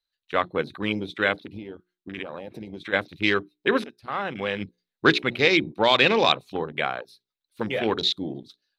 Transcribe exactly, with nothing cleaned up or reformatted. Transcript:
Jacquez Green was drafted here. Reidel Anthony was drafted here. There was a time when Rich McKay brought in a lot of Florida guys from yeah. Florida schools.